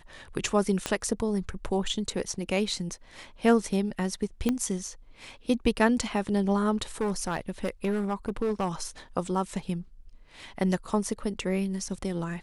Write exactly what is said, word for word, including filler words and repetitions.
which was inflexible in proportion to its negations, held him as with pincers. He had begun to have an alarmed foresight of her irrevocable loss of love for him, and the consequent dreariness of their life.